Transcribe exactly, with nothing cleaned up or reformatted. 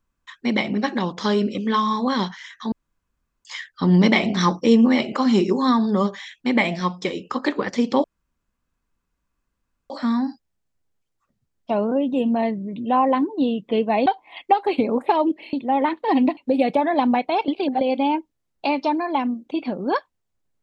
Mấy bạn mới bắt đầu thi mà em lo quá à. Không, không, mấy bạn học em mấy bạn có hiểu không nữa. Mấy bạn học chị có kết quả thi tốt không? Trời ơi gì mà lo lắng gì kỳ vậy? Nó có hiểu không? Lo lắng là nó- bây giờ cho nó làm bài test thì liền em. Em cho nó làm thi thử á.